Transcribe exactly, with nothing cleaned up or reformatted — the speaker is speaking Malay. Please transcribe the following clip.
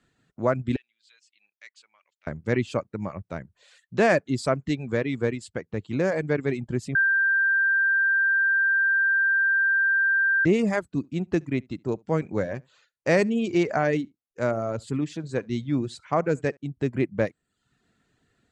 one billion users in X amount of time, very short amount of time. That is something very, very spectacular and very, very interesting. They have to integrate it to a point where any A I uh, solutions that they use, how does that integrate back